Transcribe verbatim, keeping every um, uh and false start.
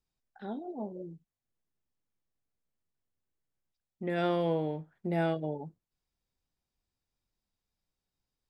Oh. No, no.